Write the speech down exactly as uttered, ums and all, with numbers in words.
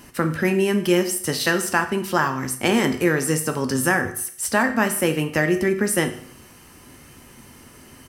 From premium gifts to show-stopping flowers and irresistible desserts, start by saving thirty-three percent.